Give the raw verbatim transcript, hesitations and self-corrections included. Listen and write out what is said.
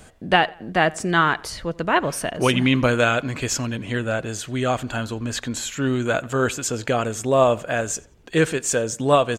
that that's not what the Bible says. What you mean by that, and in case someone didn't hear that, is we oftentimes will misconstrue that verse that says God is love as if it says love is